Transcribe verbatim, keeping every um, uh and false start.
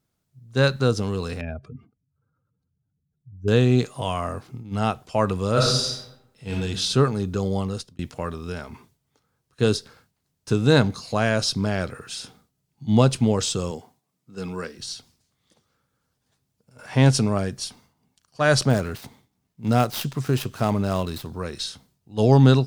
That doesn't really happen. They are not part of us, and they certainly don't want us to be part of them. Because to them, class matters much more so than race. Hansen writes, class matters, not superficial commonalities of race. Lower middle